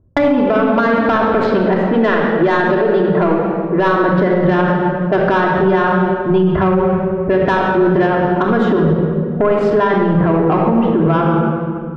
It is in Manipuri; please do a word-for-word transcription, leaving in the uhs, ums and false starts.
ꯍꯥꯏꯔꯤꯕ ꯃꯥꯏ ꯄꯥꯛꯄꯁꯤꯡ ꯑꯁꯤꯅ ꯌꯥꯗꯕ ꯅꯤꯡꯊꯧ ꯔꯥꯃꯆꯟꯗ꯭ꯔ, ꯀꯀꯥꯇꯤꯌꯥ ꯅꯤꯡꯊꯧ, ꯄ꯭ꯔꯇꯥꯞꯔꯨꯗ꯭ꯔ ꯑꯃꯁꯨꯡ ꯍꯣꯏꯁꯂꯥ ꯅꯤꯡꯊꯧ ꯑꯍꯨꯝꯁꯨꯕ